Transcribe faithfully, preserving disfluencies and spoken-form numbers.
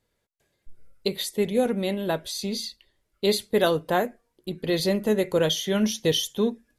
Exteriorment l'absis és peraltat i presenta decoracions d'estuc,